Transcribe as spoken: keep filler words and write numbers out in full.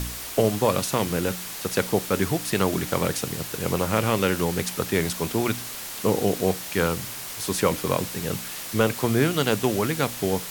om bara samhället så att säga kopplade ihop sina olika verksamheter. Jag menar, här handlar det då om exploateringskontoret och, och, och eh, socialförvaltningen. Men kommunerna är dåliga på